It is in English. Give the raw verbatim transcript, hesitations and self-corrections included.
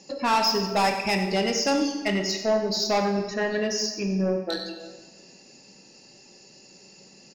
House is by Ken Denison and its former southern terminus in Milford.